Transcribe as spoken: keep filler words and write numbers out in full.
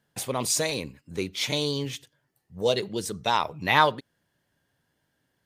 That's what I'm saying. They changed what it was about. Now